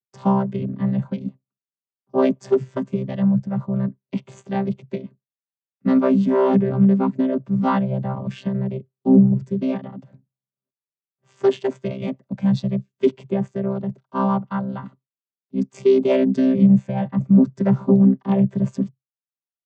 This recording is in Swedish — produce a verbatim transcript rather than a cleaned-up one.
tar din energi. Och i tuffa tider är motivationen extra viktig. Men vad gör du om du vaknar upp varje dag och känner dig omotiverad? Första steget och kanske det viktigaste rådet av alla. Ju tidigare du inser att motivation är ett resultat